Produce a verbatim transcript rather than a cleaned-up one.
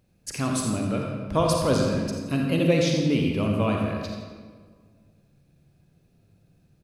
Council Member, Past President and Innovation Lead on Vivet.